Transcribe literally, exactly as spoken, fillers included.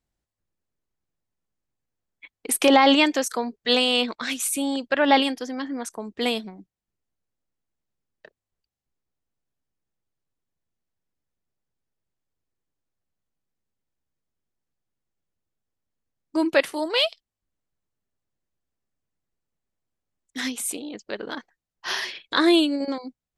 Es que el aliento es complejo. Ay, sí, pero el aliento se me hace más complejo. ¿Un perfume? Ay, sí, es verdad. Ay, no.